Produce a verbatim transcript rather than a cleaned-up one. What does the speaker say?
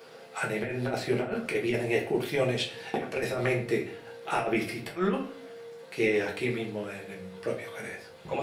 a nivel nacional, que vienen excursiones expresamente a visitarlo, que aquí mismo en el propio Jerez.